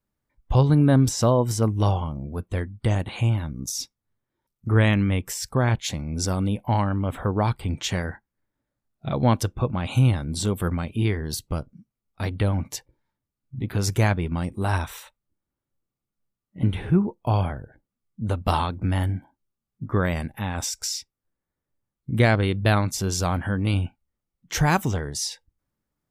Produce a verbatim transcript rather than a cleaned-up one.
pulling themselves along with their dead hands. Gran makes scratchings on the arm of her rocking chair. I want to put my hands over my ears, but I don't, because Gabby might laugh. And who are the Bogmen? Gran asks. Gabby bounces on her knee. Travelers.